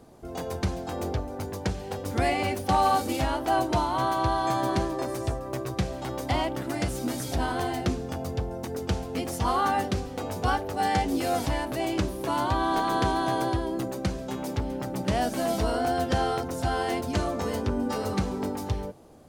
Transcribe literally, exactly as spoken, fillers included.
Pray for the other ones at Christmas time. It's hard, but when you're having fun, there's a world outside your window